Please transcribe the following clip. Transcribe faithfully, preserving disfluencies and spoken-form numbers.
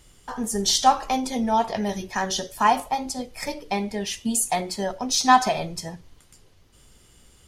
Arten sind Stockente, Nordamerikanische Pfeifente, Krickente, Spießente und Schnatter-Ente.